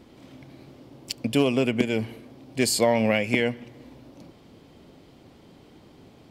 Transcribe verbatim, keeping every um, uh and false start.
do a little bit of this song right here.